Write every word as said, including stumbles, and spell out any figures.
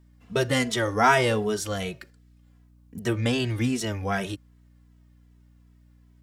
But then Jiraiya was like the main reason why he